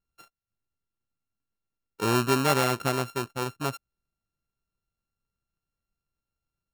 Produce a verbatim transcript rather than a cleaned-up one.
Öldüğünde reenkarnasyon çalışmaz.